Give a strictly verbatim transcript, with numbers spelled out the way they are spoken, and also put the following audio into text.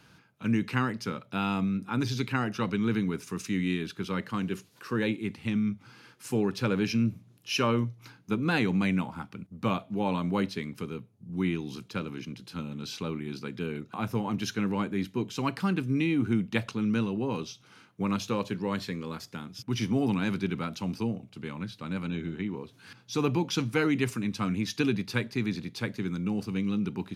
a new character. Um, and this is a character I've been living with for a few years because I kind of created him for a television show that may or may not happen. But while I'm waiting for the wheels of television to turn as slowly as they do, I thought I'm just going to write these books. So I kind of knew who Declan Miller was when I started writing The Last Dance, which is more than I ever did about Tom Thorne, to be honest. I never knew who he was. So the books are very different in tone. He's still a detective. He's a detective in the north of England. The book